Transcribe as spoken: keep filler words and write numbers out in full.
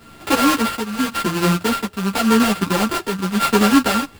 Per me i servizi di ventiotto attività benefiche da parte professionalità